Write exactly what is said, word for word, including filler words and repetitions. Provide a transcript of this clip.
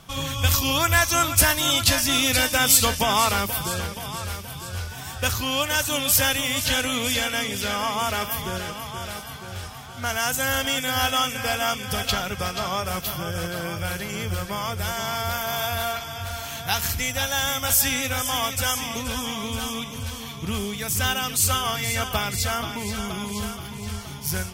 به خون از اون تنی که زیر دست و پا رفته، به خون از اون سری که روی نیزه ها رفته. من از همین الان دلم تا کربلا رفته. غریب مادر وقتی دلم اسیر ماتم بود، روی سرم سایه پرچم بود.